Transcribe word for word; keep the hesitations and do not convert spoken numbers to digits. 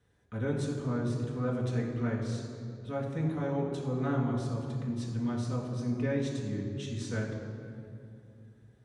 I don't suppose it will ever take place, but I think I ought to allow myself to consider myself as engaged to you, she said.